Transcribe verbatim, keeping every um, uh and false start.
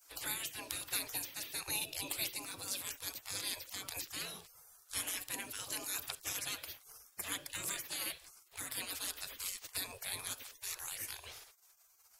The fire's been built on consistently increasing levels of responsibility and scope and scale, and I've been involved in lots of projects, direct oversight, working with lots of states, and getting lots of collaboration.